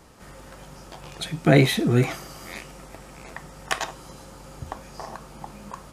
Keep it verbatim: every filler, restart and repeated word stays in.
So basically